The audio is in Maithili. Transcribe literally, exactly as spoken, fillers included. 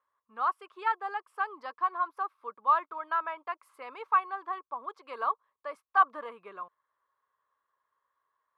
नौसिखिया दलक संग जखन हमसभ फुटबॉल टूर्नामेंटक सेमीफाइनल धरि पहुँचि गेलहुँ तऽ स्तब्ध रहि गेलहुँ।